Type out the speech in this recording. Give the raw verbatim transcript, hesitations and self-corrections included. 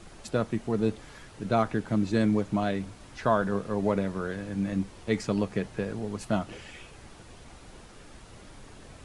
stuff before the, the doctor comes in with my chart or, or whatever and, and takes a look at the, what was found.